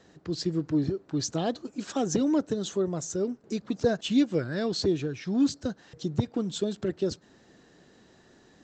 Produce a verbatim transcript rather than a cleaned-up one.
possível para o Estado e fazer uma transformação equitativa, né? Ou seja, justa, que dê condições para que as